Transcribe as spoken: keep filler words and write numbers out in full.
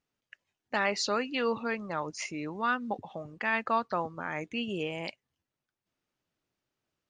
大嫂要去牛池灣沐紅街嗰度買啲嘢